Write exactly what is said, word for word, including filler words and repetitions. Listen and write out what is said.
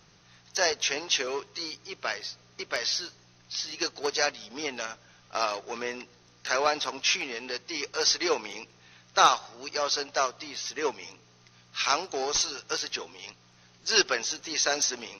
在全球第一百一百四十一个国家里面呢，啊，我们台湾从去年的第二十六名大幅跃升到第十六名，韩国是二十九名，日本是第三十名，